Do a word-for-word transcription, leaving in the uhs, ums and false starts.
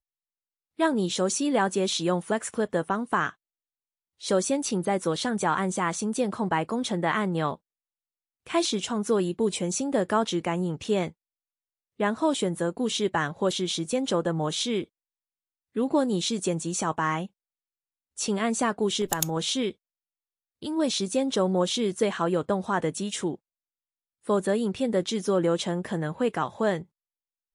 让你熟悉了解使用 FlexClip 的方法。首先，请在左上角按下新建空白工程的按钮，开始创作一部全新的高质感影片。然后选择故事版或是时间轴的模式。如果你是剪辑小白，请按下故事版模式，因为时间轴模式最好有动画的基础，否则影片的制作流程可能会搞混。